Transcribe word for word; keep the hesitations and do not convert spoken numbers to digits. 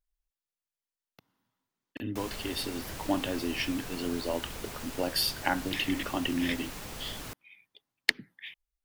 In both cases, the quantization is a result of the complex amplitude continuity.